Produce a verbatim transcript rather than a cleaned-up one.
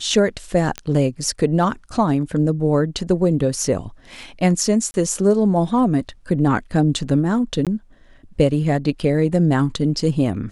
short, fat legs could not climb from the board to the windowsill, and since this little Mohammed could not come to the mountain, Betty had to carry the mountain to him.